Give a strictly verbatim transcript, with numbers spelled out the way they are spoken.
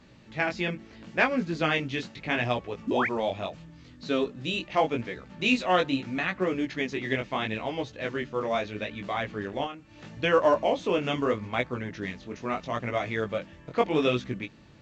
Potassium, that one's designed just to kind of help with overall health. So the health and vigor. These are the macronutrients that you're going to find in almost every fertilizer that you buy for your lawn. There are also a number of micronutrients, which we're not talking about here, but a couple of those could be